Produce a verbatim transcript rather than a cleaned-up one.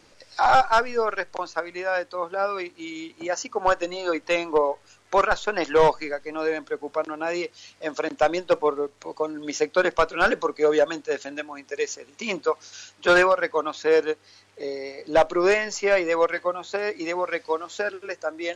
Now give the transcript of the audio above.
ha, ha habido responsabilidad de todos lados y, y, y así como he tenido y tengo, por razones lógicas que no deben preocuparnos a nadie, enfrentamiento por, por, con mis sectores patronales, porque obviamente defendemos intereses distintos. Yo debo reconocer eh, la prudencia y debo reconocer y debo reconocerles también